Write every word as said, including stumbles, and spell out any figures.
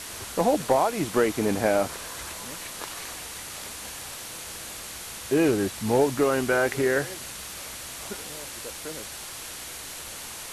The whole body's breaking in half. Ew, there's mold growing back here.